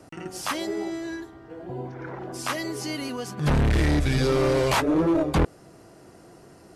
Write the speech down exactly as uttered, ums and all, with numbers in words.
Sin, Sin City was Media.